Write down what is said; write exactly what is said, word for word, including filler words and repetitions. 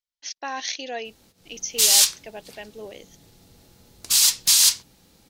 bach i roi i ti ar gyfer dy ben blwydd?